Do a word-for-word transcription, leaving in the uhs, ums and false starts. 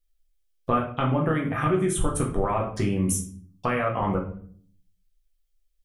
But I'm wondering, how do these sorts of broad themes play out on the